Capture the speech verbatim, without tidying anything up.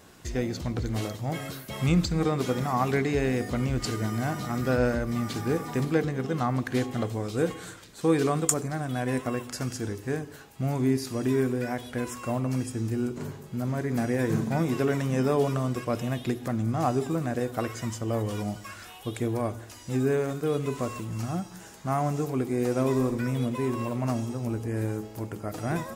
ஈஸியாக யூஸ் பண்ணுறதுக்கு நல்லாயிருக்கும். மீம்ஸுங்கிறது வந்து பார்த்திங்கன்னா ஆல்ரெடி பண்ணி வச்சுருக்காங்க அந்த மீம்ஸ். இது டெம்ப்ளேட்டுங்கிறது நாம் க்ரியேட் பண்ண போகிறது. ஸோ இதில் வந்து பார்த்திங்கன்னா நிறைய கலெக்ஷன்ஸ் இருக்குது. மூவிஸ், வடிவேலு, ஆக்டர்ஸ், கவுண்டமணி செந்தில், இந்த மாதிரி நிறையா இருக்கும். இதில் நீங்கள் ஏதோ ஒன்று வந்து பார்த்திங்கன்னா கிளிக் பண்ணிங்கன்னா அதுக்குள்ளே நிறைய கலெக்ஷன்ஸ் எல்லாம் வரும். ஓகேவா? இது வந்து வந்து பார்த்திங்கன்னா நான் வந்து உங்களுக்கு ஏதாவது ஒரு மீம் வந்து இது மூலமாக நான் வந்து உங்களுக்கு போட்டு காட்டுறேன்.